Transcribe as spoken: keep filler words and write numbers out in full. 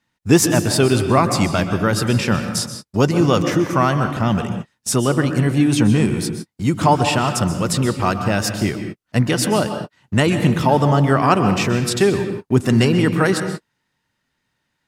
This episode is brought to you by Progressive Insurance. Whether you love true crime or comedy, celebrity interviews or news, you call the shots on what's in your podcast queue. And guess what? Now you can call them on your auto insurance too with the Name Your Price.